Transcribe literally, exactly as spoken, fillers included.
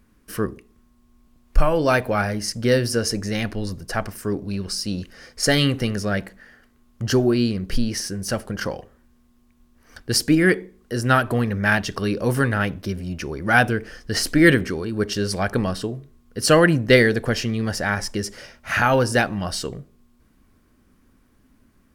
fruit. Poe likewise gives us examples of the type of fruit we will see, saying things like joy and peace and self-control. The Spirit is not going to magically overnight give you joy. Rather, the Spirit of joy, which is like a muscle, it's already there. The question you must ask is, how is that muscle